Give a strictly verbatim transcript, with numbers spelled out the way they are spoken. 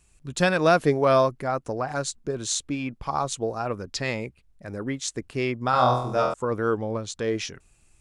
Lieutenant Leffingwell got the last bit of speed possible out of the tank, and they reached the cave mouth without further molestation.